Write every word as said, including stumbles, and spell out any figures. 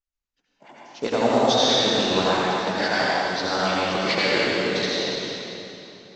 It almost seemed like the track designed for chariots.